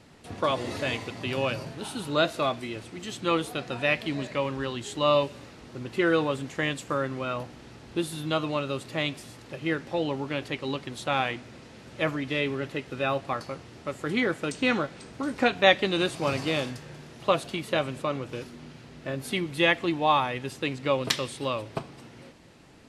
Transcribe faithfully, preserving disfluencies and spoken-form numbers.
problem tank with the oil. This is less obvious. We just noticed that the vacuum was going really slow. The material wasn't transferring well. This is another one of those tanks that here at Polar we're going to take a look inside. Every day we're going to take the valve apart. But, but for here, for the camera, we're going to cut back into this one again, plus Keith's having fun with it, and see exactly why this thing's going so slow.